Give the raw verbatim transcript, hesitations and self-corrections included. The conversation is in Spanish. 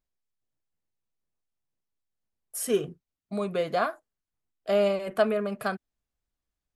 Sí, muy bella. Eh, también me encanta.